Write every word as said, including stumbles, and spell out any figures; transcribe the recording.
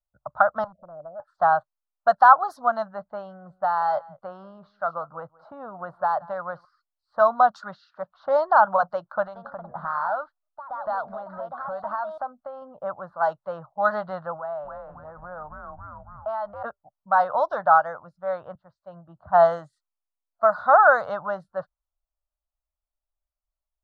apartments and all that stuff. But that was one of the things that they struggled with too, was that there was so much restriction on what they could and couldn't have, that when they could have something, it was like they hoarded it away in their room. And it, my older daughter, it was very interesting because for her, it was the